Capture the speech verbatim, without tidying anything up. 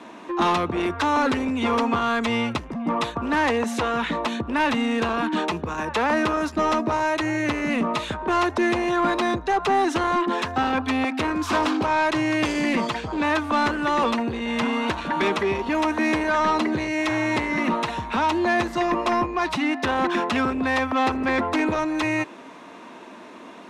I'll be calling you mommy. Naisa, Nalila, but I was nobody. But when it happens, I became somebody. Never lonely, baby, you're the only. Unless oh mama cheetah, you never make me lonely.